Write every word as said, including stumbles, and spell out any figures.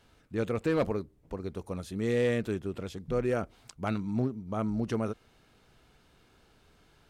de otros temas, por, porque tus conocimientos y tu trayectoria van, mu, van mucho más